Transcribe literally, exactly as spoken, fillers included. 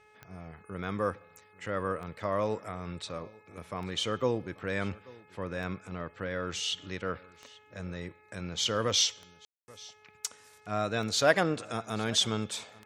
uh, remember Trevor and Carol and uh, the family circle. We'll be praying for them in our prayers later in the in the service. Uh, then the second uh, announcement